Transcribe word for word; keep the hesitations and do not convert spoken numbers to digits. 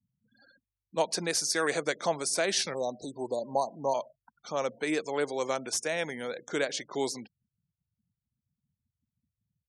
not to necessarily have that conversation around people that might not kind of be at the level of understanding, or that could actually cause them